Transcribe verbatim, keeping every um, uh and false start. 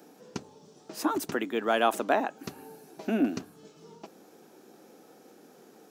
Sounds pretty good right off the bat. Hmm.